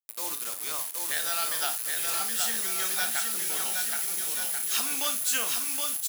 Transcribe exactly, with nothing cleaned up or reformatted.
떠오르더라고요. 대단합니다. 대단합니다. 삼십육 년간 같은 번호 한 번쯤 한 번쯤